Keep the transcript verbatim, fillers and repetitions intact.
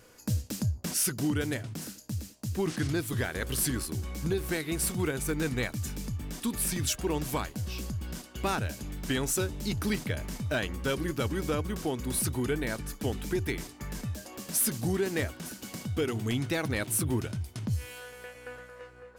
Seguranet. Porque navegar é preciso. Navega em segurança na net. Tu decides por onde vais. Para, pensa e clica em w w w ponto seguranet ponto p t. Seguranet. Para uma internet segura.